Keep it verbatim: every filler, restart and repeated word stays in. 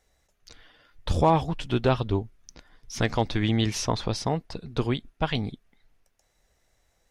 trois route de Dardault, cinquante-huit mille cent soixante Druy-Parigny